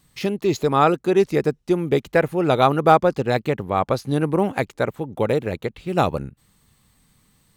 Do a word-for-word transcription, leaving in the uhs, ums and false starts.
شِن تہِ استعمال کٔرِتھ یتٮ۪تھ تِم بیٛکہِ طرفہٕ لگاونہٕ باپتھ ریکٹ واپس نِنہٕ برٛونٛہہ اکہِ طرفہٕ گۄڈَے ریکٹ ہلاوَن۔